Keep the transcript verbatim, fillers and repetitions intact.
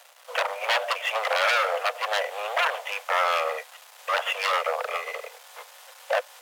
terminante y sin remedio, no tiene ningún tipo de, de asidero. Eh,